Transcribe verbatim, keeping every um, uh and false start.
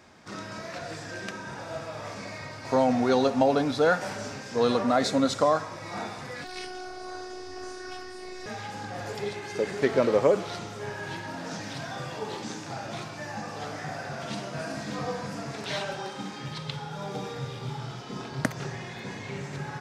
Chrome wheel lip moldings there. Really look nice on this car. Let's take a peek under the hood.